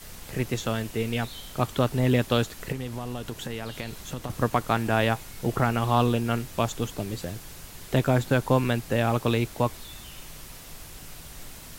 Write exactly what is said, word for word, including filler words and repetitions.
kritisointiin ja kaksituhattaneljätoista Krimin valloituksen jälkeen sotapropagandaa ja Ukrainan hallinnon vastustamiseen. Tekaistuja kommentteja alkoi liikkua